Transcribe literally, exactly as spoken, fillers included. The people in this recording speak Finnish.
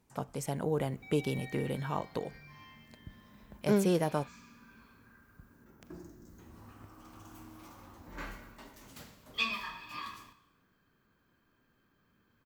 otti sen uuden bikinityylin haltuun. Et mm. siitä tot...